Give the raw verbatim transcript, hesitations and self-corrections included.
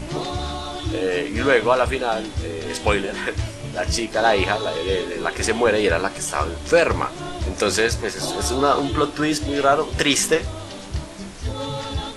Eh, y luego a la final, eh, spoiler, la chica, la hija, la, la que se muere y era la que estaba enferma. Entonces pues es, es una, un plot twist muy raro, triste.